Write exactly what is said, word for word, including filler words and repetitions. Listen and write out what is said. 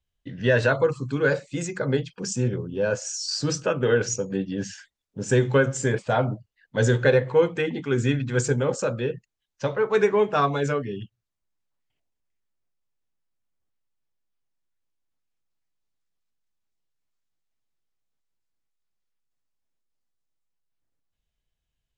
E viajar para o futuro é fisicamente possível e é assustador saber disso. Não sei o quanto você sabe, mas eu ficaria contente, inclusive, de você não saber, só para eu poder contar a mais alguém.